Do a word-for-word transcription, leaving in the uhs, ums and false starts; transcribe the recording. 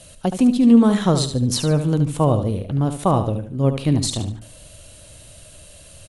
I think you knew my husband, Sir Evelyn Fawley, and my father, Lord Kynaston.